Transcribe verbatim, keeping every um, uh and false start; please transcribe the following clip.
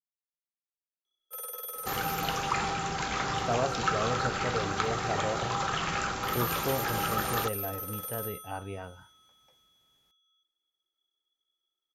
Estaba situado cerca del río Zadorra, justo enfrente de la ermita de Arriaga.